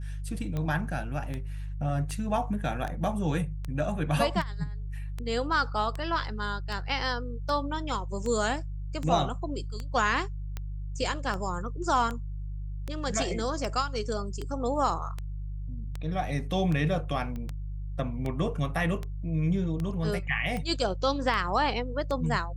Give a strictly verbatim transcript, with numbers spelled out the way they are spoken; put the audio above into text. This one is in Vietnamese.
siêu thị nó bán cả loại uh, chưa bóc với cả loại bóc rồi ấy. Đỡ phải bóc. Với cả là nếu mà có cái loại mà cả em, tôm nó nhỏ vừa vừa ấy, cái vỏ vâng. nó không bị cứng quá, chị ăn cả vỏ nó cũng giòn. Nhưng mà loại... chị nấu cho trẻ con thì thường chị không nấu vỏ. Cái loại tôm đấy là toàn tầm một đốt ngón tay, đốt như đốt ngón ừ. tay cái ấy. Như kiểu tôm rào ấy, em biết tôm ừ. rào